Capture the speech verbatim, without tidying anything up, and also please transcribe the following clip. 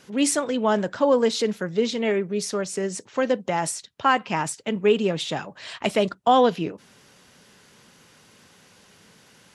recently won the Coalition for Visionary Resources for the best podcast and radio show. I thank all of you